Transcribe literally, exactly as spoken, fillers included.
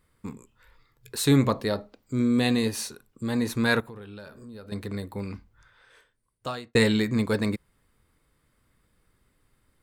sympatiat menis, menis Merkurille jotenkin niin kuin taiteelli, niin kuin etenkin